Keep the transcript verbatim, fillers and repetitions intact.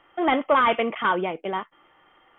เรื่องนั้นกลายเป็นข่าวใหญ่ไปละ